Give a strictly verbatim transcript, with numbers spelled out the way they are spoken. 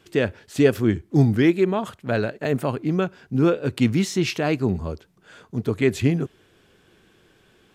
der sehr viel Umwege macht, weil er einfach immer nur eine gewisse Steigung hat. Und da geht es hin.